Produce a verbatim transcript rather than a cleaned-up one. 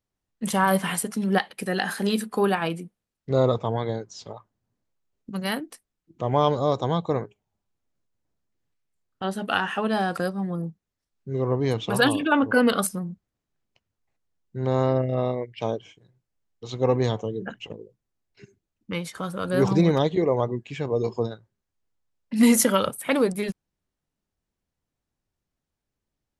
مش عارفة، حسيت انه لا كده، لا خليني في الكولا عادي. لا لا، طعمها جامد الصراحة. بجد. طعمها اه طعمها كراميل. خلاص هبقى احاول اجربها مرة. نجربيها بس انا مش بصراحة. بحب اعمل كراميل اصلا. ما مش عارف يعني. بس جربيها هتعجبك لا. إن شاء الله. ماشي خلاص هبقى اجربها بياخديني مرة. معاكي، ولو ما عجبكيش هبقى باخدها. ماشي خلاص، حلوة دي.